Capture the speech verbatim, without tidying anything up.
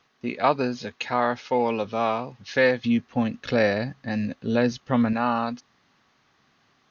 The others are Carrefour Laval, Fairview Pointe Claire, and Les Promenades.